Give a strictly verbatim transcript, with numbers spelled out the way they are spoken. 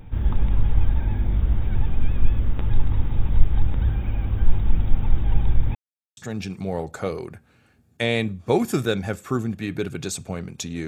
Stringent moral code. And both of them have proven to be a bit of a disappointment to you.